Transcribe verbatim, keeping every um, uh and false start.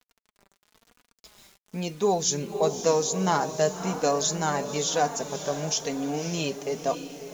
Не должен от должна да ты должна обижаться потому что не умеет это